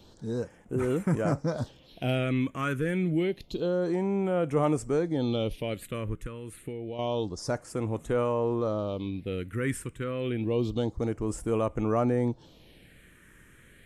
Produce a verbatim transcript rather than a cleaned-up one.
Yeah. Uh, yeah. Um, I then worked uh, in uh, Johannesburg in uh, five-star hotels for a while, the Saxon Hotel, um, the Grace Hotel in Rosebank when it was still up and running.